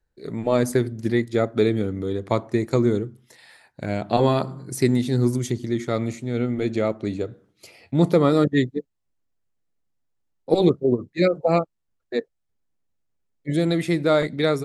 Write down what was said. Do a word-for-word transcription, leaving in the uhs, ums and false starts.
Maalesef direkt cevap veremiyorum böyle. Pat diye kalıyorum. Ee, ama senin için hızlı bir şekilde şu an düşünüyorum ve cevaplayacağım. Muhtemelen öncelikle olur olur. Biraz daha e, üzerine bir şey daha biraz